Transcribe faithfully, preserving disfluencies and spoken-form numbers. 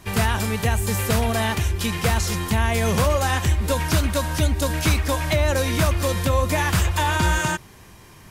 踏み出せそうな気がしたよほらドクンドクンと聞こえる横動画